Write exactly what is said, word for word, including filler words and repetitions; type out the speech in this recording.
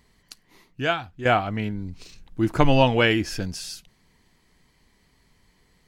Yeah, yeah. I mean, we've come a long way since